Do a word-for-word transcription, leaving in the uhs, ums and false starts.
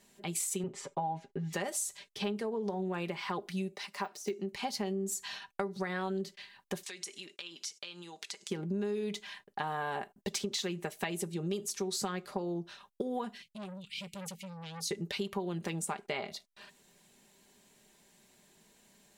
a sense of this can go a long way to help you pick up certain patterns around the foods that you eat and your particular mood, uh, potentially the phase of your menstrual cycle, or you know, what happens if you're around certain people and things like that.